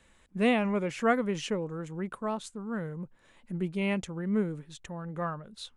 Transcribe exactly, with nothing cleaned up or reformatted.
then, with a shrug of his shoulders, recrossed the room and began to remove his torn garments.